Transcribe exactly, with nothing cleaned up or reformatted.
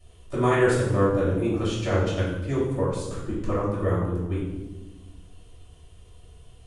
The miners had learned that an English judge and a field force could be put on the ground in a week.